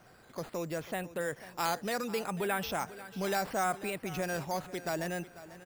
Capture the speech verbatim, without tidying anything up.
Custodial Center at mayroon ding ambulansya mula sa P N P General Hospital na